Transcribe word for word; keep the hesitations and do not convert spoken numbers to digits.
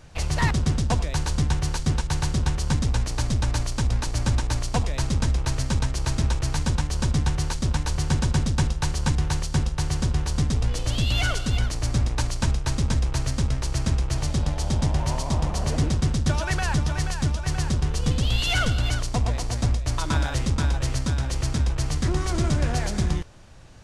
Okay. Okay. Johnny Mac. Johnny Mac. Johnny Mac. Okay. I'm out of here.